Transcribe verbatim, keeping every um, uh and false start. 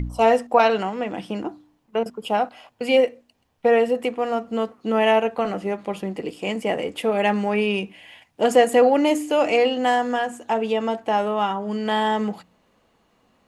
¿Sabes cuál, no? Me imagino. ¿Lo has escuchado? Pues sí, pero ese tipo no, no, no era reconocido por su inteligencia. De hecho, era muy... O sea, según esto, él nada más había matado a una mujer